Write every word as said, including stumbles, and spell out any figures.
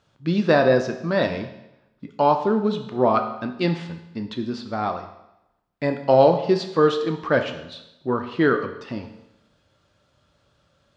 Be that as it may, the author was brought an infant into this valley, and all his first impressions were here obtained.